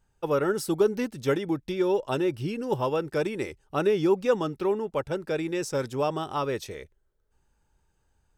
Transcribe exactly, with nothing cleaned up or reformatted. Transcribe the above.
પર્યાવરણ સુગંધિત જડીબુટ્ટીઓ અને ઘીનું હવન કરીને અને યોગ્ય મંત્રોનું પઠન કરીને સર્જવામાં આવે છે.